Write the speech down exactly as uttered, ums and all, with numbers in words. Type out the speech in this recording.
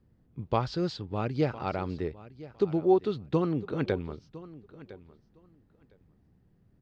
بس ٲس واریاہ آرام دہ تہٕ بہٕ ووتُس دۄن گٲنٛٹن منٛز۔